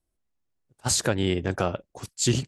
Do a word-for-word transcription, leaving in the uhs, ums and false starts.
確かになんか、こっち引っ